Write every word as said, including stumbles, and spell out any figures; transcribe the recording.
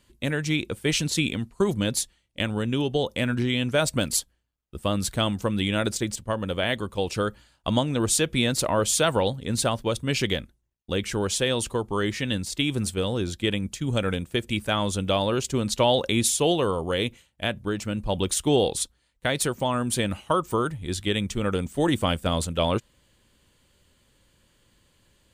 energy efficiency improvements, and renewable energy investments. The funds come from the United States Department of Agriculture. Among the recipients are several in southwest Michigan. Lakeshore Sales Corporation in Stevensville is getting two hundred fifty thousand dollars to install a solar array at Bridgman Public Schools. Keitzer Farms in Hartford is getting two hundred forty-five thousand dollars.